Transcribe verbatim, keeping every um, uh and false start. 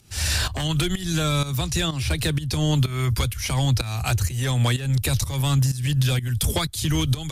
En deux mille vingt et un, chaque habitant de Poitou-Charentes a, a trié en moyenne quatre-vingt-dix-huit virgule trois kilos d'emballage.